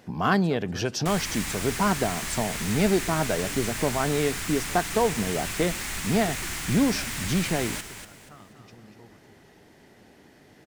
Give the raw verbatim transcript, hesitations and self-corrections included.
manier, grzeczności, co wypada, co nie wypada, jakie zachowanie jest taktowne, jakie nie. Już dzisiaj